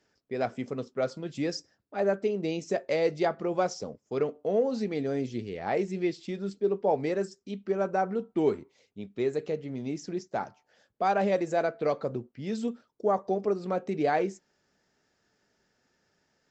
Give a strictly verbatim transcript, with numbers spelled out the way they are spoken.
pela FIFA nos próximos dias, mas a tendência é de aprovação. Foram onze milhões de reais investidos pelo Palmeiras e pela W Torre, empresa que administra o estádio, para realizar a troca do piso com a compra dos materiais